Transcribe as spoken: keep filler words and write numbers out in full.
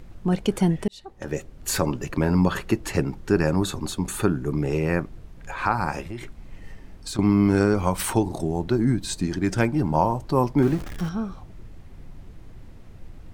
Marketenter? Jeg vet sannelig ikke, men marketenter det er noe sånt som følger med hærer, som uh, har forrådet utstyret de trenger, mat og alt mulig. Aha.